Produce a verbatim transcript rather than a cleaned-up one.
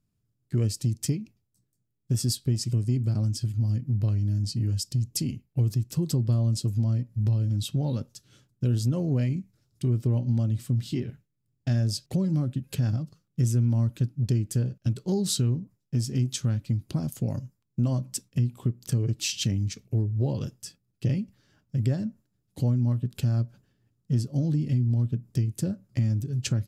U S D T. This is basically the balance of my Binance U S D T, or the total balance of my Binance wallet. There is no way to withdraw money from here, as CoinMarketCap is a market data and also is a tracking platform, not a crypto exchange or wallet. Okay, again, CoinMarketCap is only a market data and tracking